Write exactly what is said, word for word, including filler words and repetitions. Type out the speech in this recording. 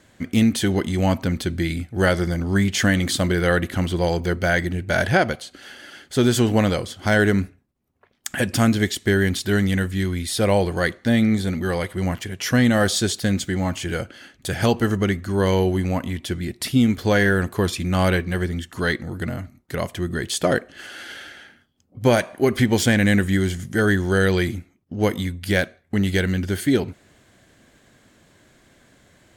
into what you want them to be rather than retraining somebody that already comes with all of their baggage and bad habits. So this was one of those. Hired him, had tons of experience. During the interview, he said all the right things, and we were like, we want you to train our assistants. We want you to, to help everybody grow. We want you to be a team player. And of course, he nodded, and everything's great, and we're going to get off to a great start. But what people say in an interview is very rarely what you get when you get them into the field.